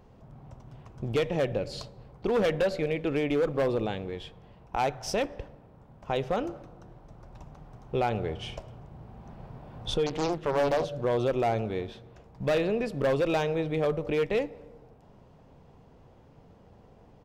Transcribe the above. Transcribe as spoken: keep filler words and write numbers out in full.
Get headers. Through headers you need to read your browser language. Accept hyphen language. So it will provide us browser language. By using this browser language we have to create a